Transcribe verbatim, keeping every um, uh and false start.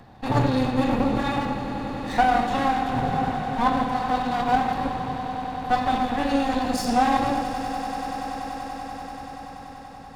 كل منهما حاجات ومتطلبات، فقد بني الإسلام